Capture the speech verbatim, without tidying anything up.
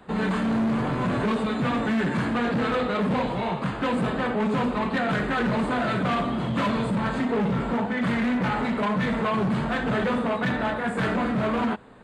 有神降临，那天热的凤凰，有神在我中脑电的盖头塞耳朵，有路是爬起步，孔明你你打一个冰楼，哎，他有所没打开谁碰头龙。